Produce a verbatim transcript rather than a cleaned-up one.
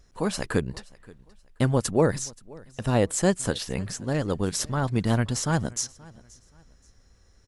Of course I couldn't. And what's worse, if I had said such things, Layla would have smiled me down into silence.